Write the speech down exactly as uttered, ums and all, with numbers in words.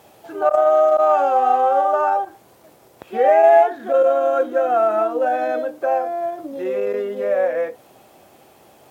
Знала, що ялем там діє.